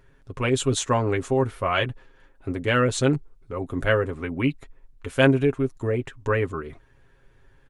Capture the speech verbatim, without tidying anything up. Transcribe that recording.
The place was strongly fortified, and the garrison, though comparatively weak, defended it with great bravery.